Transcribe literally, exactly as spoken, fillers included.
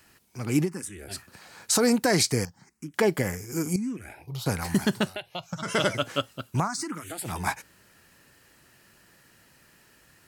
なんか入れたりするじゃないですか。はい、それに対して、一回一回、言うなよ。うるさいな、お前。回してるから出すな、お前。